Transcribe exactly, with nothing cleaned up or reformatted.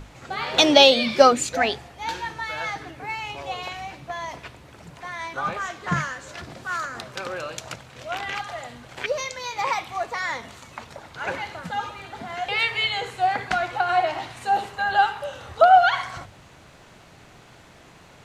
and they go straight. Nice. Oh my gosh, you're fine. Not really. What happened? You hit me in the head four times. I hit Sophie in the head. You hit me to serve like Kaya. So I stood up.